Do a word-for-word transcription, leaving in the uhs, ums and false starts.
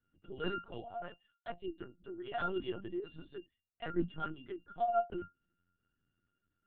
political on it. I think the, the reality of it is, is that every time you get caught up in